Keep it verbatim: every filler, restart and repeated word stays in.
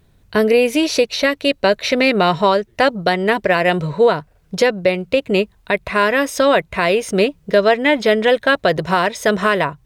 अंग्रेज़ी शिक्षा के पक्ष में माहौल तब बनना प्रारंभ हुआ, जब बेंटिक ने अठारह सौ अट्ठाईस में गवर्नर जनरल का पदभार संभाला।